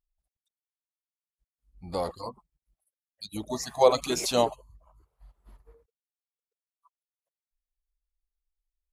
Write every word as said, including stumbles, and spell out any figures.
D'accord. Et du coup, c'est quoi la question?